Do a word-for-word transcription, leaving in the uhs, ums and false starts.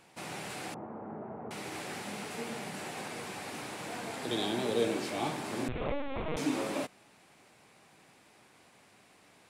ஒரே நிமிஷம்.